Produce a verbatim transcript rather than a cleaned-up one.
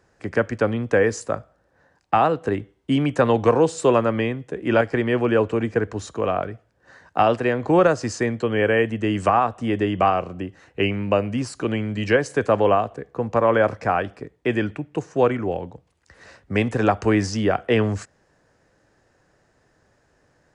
che capitano in testa, altri imitano grossolanamente i lacrimevoli autori crepuscolari, altri ancora si sentono eredi dei vati e dei bardi e imbandiscono indigeste tavolate con parole arcaiche e del tutto fuori luogo, mentre la poesia è un